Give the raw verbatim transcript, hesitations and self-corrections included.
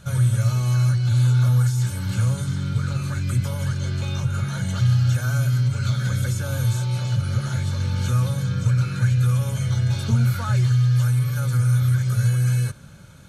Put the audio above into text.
Too fire.